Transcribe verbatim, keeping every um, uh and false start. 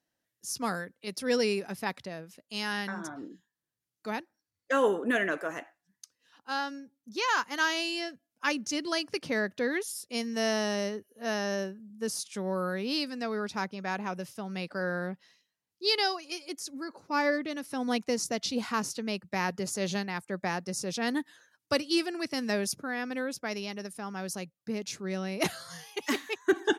smart. It's really effective. And um, go ahead. Oh, no, no, no. Go ahead. Um, yeah. And I, I did like the characters in the, uh, the story, even though we were talking about how the filmmaker, you know, it, it's required in a film like this that she has to make bad decision after bad decision. But even within those parameters, by the end of the film, I was like, bitch, really?